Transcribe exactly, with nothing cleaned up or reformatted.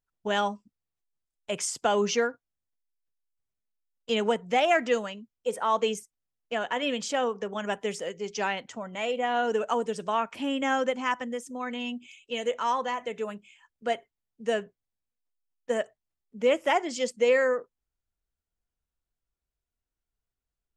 Well, exposure. You know, what they are doing is all these, you know, I didn't even show the one about there's a this giant tornado. There, oh, there's a volcano that happened this morning. You know, all that they're doing. But the, the, this, that is just their